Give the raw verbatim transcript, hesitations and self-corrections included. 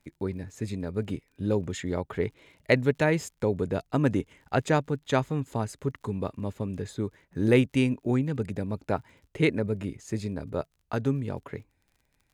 ꯑꯣꯏꯅ ꯁꯤꯖꯤꯟꯅꯕꯒꯤ ꯂꯧꯕꯁꯨ ꯌꯥꯎꯈ꯭ꯔꯦ꯫ ꯑꯦꯗꯚꯔꯇꯥꯏꯖ ꯇꯧꯕꯗ ꯑꯃꯗꯤ ꯑꯆꯥꯄꯣꯠ ꯆꯥꯐꯝ ꯐꯥꯁꯠ ꯐꯨꯗꯀꯨꯝꯕ ꯃꯐꯝꯗꯁꯨ ꯂꯩꯇꯦꯡ ꯑꯣꯏꯅꯕꯒꯤꯗꯃꯛꯇ ꯊꯦꯠꯅꯕꯒꯤ ꯁꯤꯖꯤꯟꯅꯕ ꯑꯗꯨꯝ ꯌꯥꯎꯈ꯭ꯔꯦ꯫